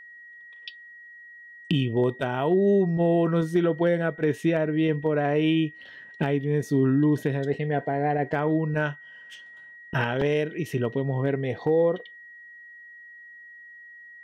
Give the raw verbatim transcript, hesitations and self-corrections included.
Y bota humo, no sé si lo pueden apreciar bien por ahí. Ahí tiene sus luces, déjenme apagar acá una. A ver, y si lo podemos ver mejor.